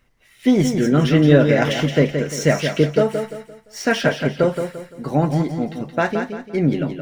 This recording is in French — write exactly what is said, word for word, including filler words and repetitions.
Fils de l'ingénieur et architecte Serge Kettoff, Sacha Kettoff grandit entre Paris et Milan.